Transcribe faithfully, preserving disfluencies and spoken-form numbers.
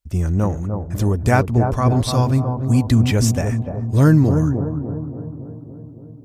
the unknown. And through adaptable problem solving, we do just that. Learn more